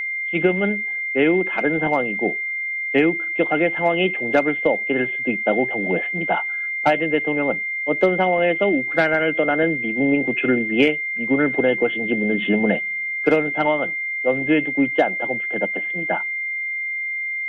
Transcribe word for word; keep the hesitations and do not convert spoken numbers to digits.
지금은 매우 다른 상황이고 매우 급격하게 상황이 종잡을 수 없게 될 수도 있다고 경고했습니다. 바이든 대통령은 어떤 상황에서 우크라이나를 떠나는 미국민 구출을 위해 미군을 보낼 것인지 묻는 질문에 그런 상황은 염두에 두고 있지 않다고 대답했습니다.